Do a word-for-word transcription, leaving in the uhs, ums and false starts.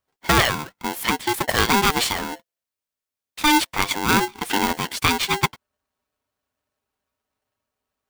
Hello, thank you for calling the show. Please press one if you know the extension of the